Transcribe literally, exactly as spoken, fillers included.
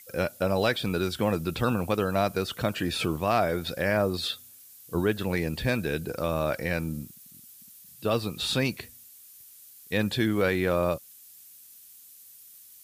a, an election that is going to determine whether or not this country survives as originally intended uh, and doesn't sink into a uh,